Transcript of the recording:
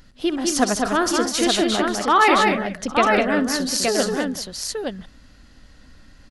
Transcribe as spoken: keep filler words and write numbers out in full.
He must, he must have, have a constitution, constitution like, like iron, like to get around so soon.